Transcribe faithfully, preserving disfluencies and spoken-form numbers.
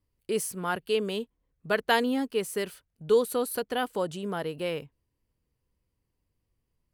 اس معرکے میں برطانیہ کے صرف دو سو سترہ فوجی مارے گئے ۔